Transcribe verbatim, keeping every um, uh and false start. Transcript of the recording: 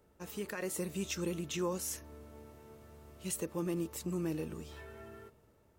La fiecare serviciu religios este pomenit numele Lui.